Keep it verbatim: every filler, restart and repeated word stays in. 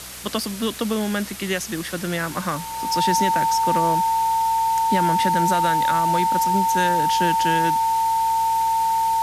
Bo to, to były momenty, kiedy ja sobie uświadomiłam, aha, to coś jest nie tak, skoro ja mam siedem zadań, a moi pracownicy czy, czy